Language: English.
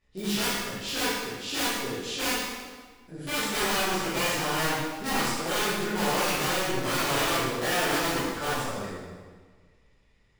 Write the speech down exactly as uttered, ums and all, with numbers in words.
He shocked and shocked and shocked and shocked. And first of all, Mister Gasoline, he was going through the white light and white light and air constantly.